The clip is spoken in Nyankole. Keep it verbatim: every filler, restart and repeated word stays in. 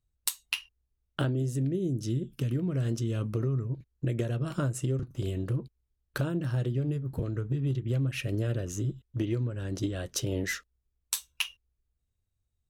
Amaizi mingi gari omu rangi ya bururu nigaraba ahansi y'orutindo kandi hariyo n'ebikondo bibiri by'amashanyarazi biri omu rangi ya kyenju.